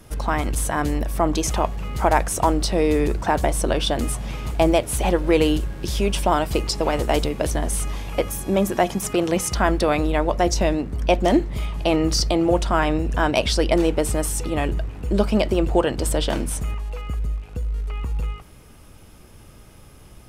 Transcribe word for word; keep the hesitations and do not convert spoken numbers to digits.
Clients um, from desktop products onto cloud-based solutions, and that's had a really huge flow-on effect to the way that they do business. It means that they can spend less time doing, you know, what they term admin, and and more time um, actually in their business, you know, looking at the important decisions.